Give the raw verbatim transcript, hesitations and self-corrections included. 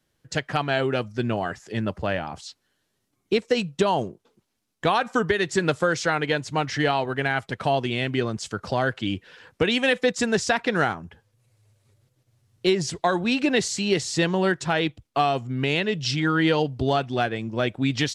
to come out of the North in the playoffs. If they don't, God forbid it's in the first round against Montreal, we're going to have to call the ambulance for Clarkey. But even if it's in the second round, is are we going to see a similar type of managerial bloodletting like we just